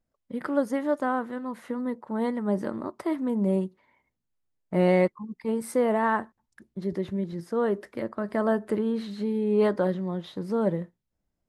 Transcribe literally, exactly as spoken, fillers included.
Inclusive, eu tava vendo um filme com ele, mas eu não terminei. É Com Quem Será, de dois mil e dezoito, que é com aquela atriz de Edward Mãos de Tesoura.